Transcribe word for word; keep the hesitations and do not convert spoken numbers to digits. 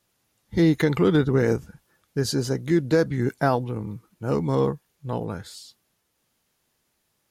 He concluded with, "This is a good debut album, no more, no less".